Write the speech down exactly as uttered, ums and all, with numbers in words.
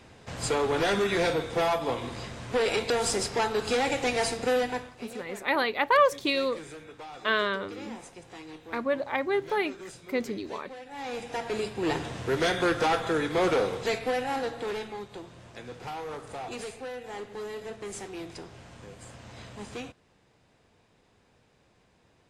So whenever you have a problem, pues entonces cuando quiera que tengas un problema, it's nice. I like. I thought it was cute. Um, I would. I would like continue watching. Remember Doctor Emoto. Recuerda al Doctor Emoto. And the power of thought. Y recuerda el poder del pensamiento. Yes. I think.